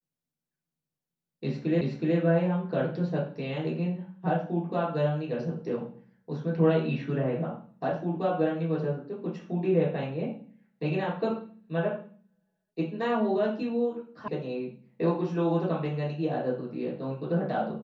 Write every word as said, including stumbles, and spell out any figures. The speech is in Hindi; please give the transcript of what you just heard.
इसके लिए इसके लिए भाई हम कर तो सकते हैं, लेकिन हर फूड को आप गर्म नहीं कर सकते हो, उसमें थोड़ा इशू रहेगा। हर फूड को आप गर्म नहीं पहुंचा सकते हो, कुछ फूड ही रह पाएंगे। लेकिन आपका मतलब इतना होगा कि वो खा नहीं आएगी। देखो कुछ लोगों को तो कंप्लेन करने की आदत होती है, तो उनको तो हटा दो।